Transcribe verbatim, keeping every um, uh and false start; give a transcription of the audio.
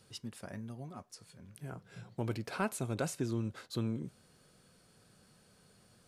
sich mit Veränderung abzufinden. Ja, aber die Tatsache, dass wir so ein, so ein